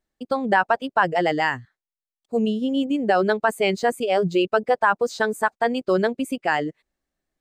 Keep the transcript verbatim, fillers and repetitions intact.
itong dapat ipag-alala. Humihingi din daw ng pasensya si L J pagkatapos siyang saktan nito ng pisikal.